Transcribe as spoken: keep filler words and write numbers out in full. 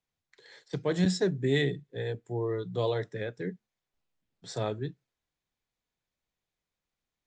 Você pode receber é, por dólar Tether, sabe?